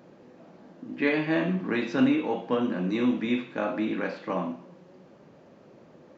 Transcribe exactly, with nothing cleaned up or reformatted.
Jahiem recently opened a new Beef Galbi Restaurant